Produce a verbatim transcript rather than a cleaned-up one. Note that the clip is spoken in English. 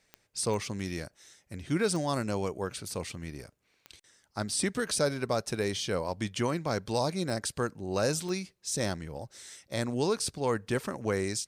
social media. And who doesn't want to know what works with social media? I'm super excited about today's show. I'll be joined by blogging expert Leslie Samuel, and we'll explore different ways